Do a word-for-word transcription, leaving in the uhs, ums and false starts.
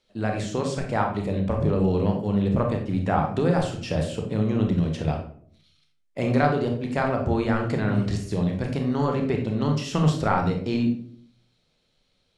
la risorsa che applica nel proprio lavoro o nelle proprie attività dove ha successo, e ognuno di noi ce l'ha, è in grado di applicarla poi anche nella nutrizione, perché non, ripeto, non ci sono strade e il